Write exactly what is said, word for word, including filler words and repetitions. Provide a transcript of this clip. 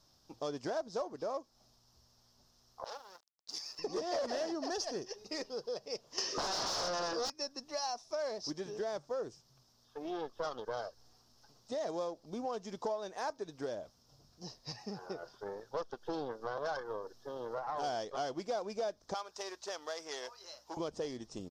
Oh, the draft is over, dog. Yeah, man, you missed it. We did the draft first. We did the draft first. So you didn't tell me that. Yeah, well, we wanted you to call in after the draft. Nah, see. What's the teams, man? Y'all go the teams. All right, all right. We got we got commentator Tim right here. Oh, yeah. Who's gonna tell you the team?